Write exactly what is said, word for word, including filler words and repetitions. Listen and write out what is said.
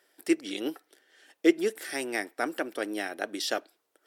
tiếp diễn. Ít nhất hai nghìn tám trăm tòa nhà đã bị sập.